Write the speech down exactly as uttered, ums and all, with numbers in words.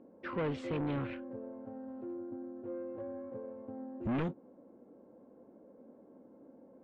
dijo el Señor. No